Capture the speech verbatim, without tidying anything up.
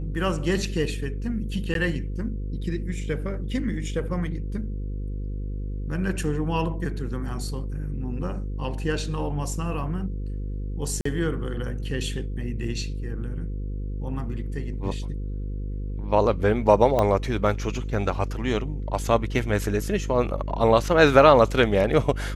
biraz geç keşfettim. İki kere gittim. İki de üç defa, iki mi üç defa mı gittim? Ben de çocuğumu alıp götürdüm en sonunda. altı yaşında olmasına rağmen o seviyor böyle keşfetmeyi, değişik yerleri. Onunla birlikte gitmiştik. Valla benim babam anlatıyordu. Ben çocukken de hatırlıyorum. Ashab-ı Kehf meselesini şu an anlatsam ezbere anlatırım yani. O